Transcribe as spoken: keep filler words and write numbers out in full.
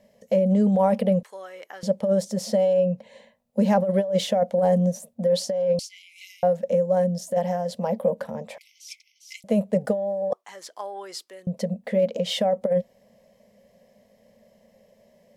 a new marketing ploy, as opposed to saying we have a really sharp lens. They're saying of a lens that has micro contrast. I think the goal has always been to create a sharper